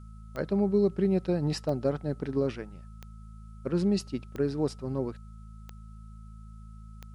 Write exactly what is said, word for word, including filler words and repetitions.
Поэтому было принято нестандартное предложение – разместить производство новых